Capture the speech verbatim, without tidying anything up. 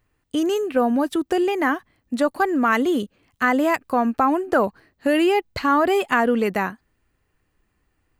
ᱤᱧᱤᱧ ᱨᱚᱢᱚᱡ ᱩᱛᱟᱹᱨ ᱞᱮᱱᱟ ᱡᱚᱠᱷᱚᱱ ᱢᱟᱞᱤ ᱟᱞᱮᱭᱟᱜ ᱠᱚᱢᱯᱟᱣᱩᱱᱰ ᱫᱚ ᱦᱟᱹᱲᱭᱟᱹᱲ ᱴᱷᱟᱶ ᱨᱮᱭ ᱟᱹᱨᱩ ᱞᱮᱫᱟ ᱾